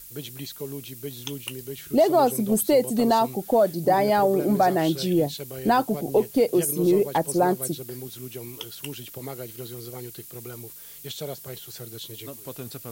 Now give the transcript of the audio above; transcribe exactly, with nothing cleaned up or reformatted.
Lagos bụ steeti dị n'akụkụ ọdịda anyanwụ mba Naịjirịa, n'akụkụ oke osimiri Atlantic. Po tym, co pan